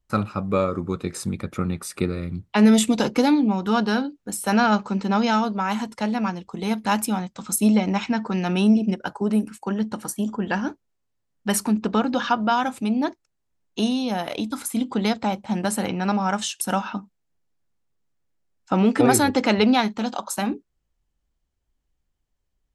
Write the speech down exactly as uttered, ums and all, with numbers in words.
مثلا حابة روبوتكس ميكاترونكس كده يعني. انا مش متأكدة من الموضوع ده، بس انا كنت ناوية اقعد معاها اتكلم عن الكلية بتاعتي وعن التفاصيل، لان احنا كنا مينلي بنبقى كودينج في كل التفاصيل كلها. بس كنت برضو حابة اعرف منك ايه ايه تفاصيل الكلية بتاعت هندسة، لان انا ما اعرفش بصراحة. فممكن مثلا طيب، تكلمني عن الثلاث اقسام.